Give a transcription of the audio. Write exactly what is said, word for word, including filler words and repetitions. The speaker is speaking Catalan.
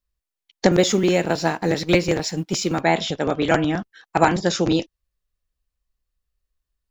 També solia resar a l'església de la Santíssima Verge de Babilònia abans d'assumir.